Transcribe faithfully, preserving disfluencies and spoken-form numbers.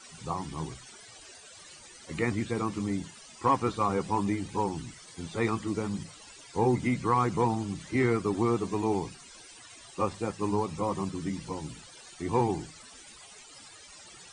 thou knowest. Again he said unto me, Prophesy upon these bones, and say unto them, O ye dry bones, hear the word of the Lord. Thus saith the Lord God unto these bones, Behold,